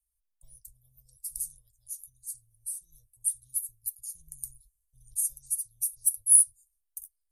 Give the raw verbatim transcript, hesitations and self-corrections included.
Поэтому нам надо активизировать наши коллективные усилия по содействию обеспечению универсальности римского статуса.